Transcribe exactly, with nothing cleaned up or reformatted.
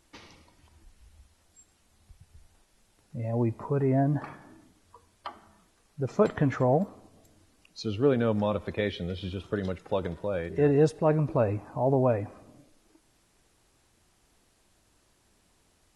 And we put in the foot control. So there's really no modification. This is just pretty much plug and play. It is plug and play all the way.